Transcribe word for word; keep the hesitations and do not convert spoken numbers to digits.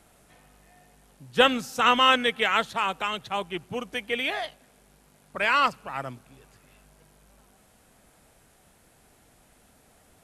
जन सामान्य की आशा आकांक्षाओं की पूर्ति के लिए प्रयास प्रारंभ किए थे।